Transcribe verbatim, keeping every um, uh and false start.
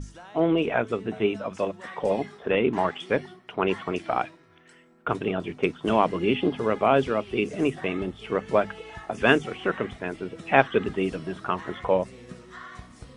only as of the date of the call, today, March sixth, twenty twenty-five. The company undertakes no obligation to revise or update any statements to reflect events or circumstances after the date of this conference call